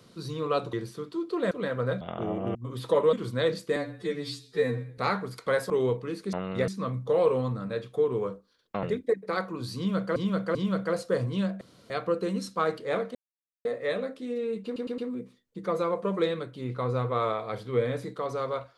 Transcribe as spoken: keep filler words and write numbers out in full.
lá do tu, tu, tu lembra, tu lembra, né? Ah. O, os coronavírus, né? Eles têm aqueles tentáculos que parecem coroa, por isso que eles têm esse nome, corona, né? De coroa. Ah. Tem um tentáculozinho, aquelas, aquelas, aquelas perninhas, é a proteína spike. Ela que, ela que, que, que, que, que causava problema, que causava as doenças, que causava